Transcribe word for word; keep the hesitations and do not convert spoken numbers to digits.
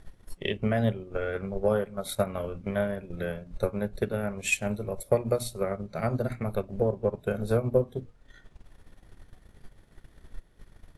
إدمان ال- الموبايل مثلا أو إدمان الإنترنت ده مش عند الأطفال بس، ده عند عندنا إحنا ككبار برضه، يعني زمان برضه